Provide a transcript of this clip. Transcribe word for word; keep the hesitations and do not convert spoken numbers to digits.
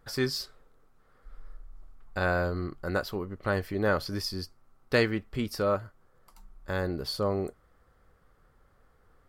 um, and that's what we'll be playing for you now. So this is David Peter and the song